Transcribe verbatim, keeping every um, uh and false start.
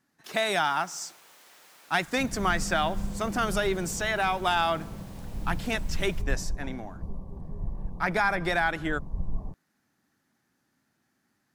chaos, I think to myself, sometimes I even say it out loud, I can't take this anymore. I gotta get out of here.